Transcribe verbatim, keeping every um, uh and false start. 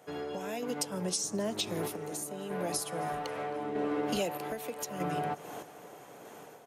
Why would Thomas snatch her from the same restaurant? He had perfect timing.